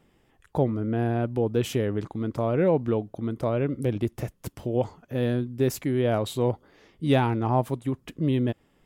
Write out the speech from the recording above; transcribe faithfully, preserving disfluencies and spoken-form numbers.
komme med både Shareville-kommentarer og blogg-kommentarer veldig tett på. Eh, det skulle jeg også gjerne ha fått gjort mye mer.